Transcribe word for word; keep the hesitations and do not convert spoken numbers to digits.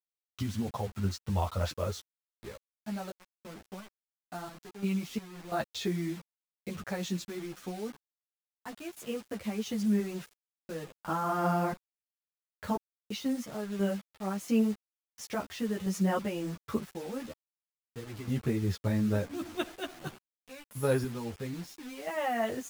gives more confidence to the market, I suppose. Yeah. Another point. Uh, anything you'd like to implications moving forward? I guess implications moving forward are complications over the pricing structure that has now been put forward. Debbie, can you please explain that? Those are little things. Yes.